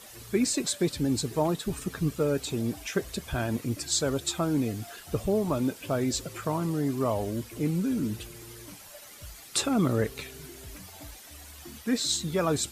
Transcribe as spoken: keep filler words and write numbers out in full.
B six vitamins are vital for converting tryptophan into serotonin, the hormone that plays a primary role in mood. Turmeric. This yellow